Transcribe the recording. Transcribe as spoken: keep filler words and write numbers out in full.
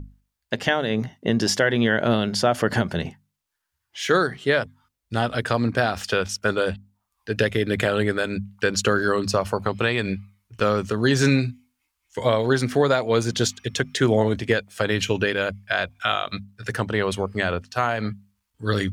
accounting into starting your own software company? Sure, yeah. Not a common path to spend a, a decade in accounting and then then start your own software company. And the the reason uh, reason for that was it just it took too long to get financial data at um, at the company I was working at at the time. Really